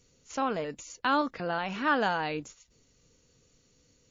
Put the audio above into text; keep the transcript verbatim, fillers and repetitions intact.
solids, alkali halides.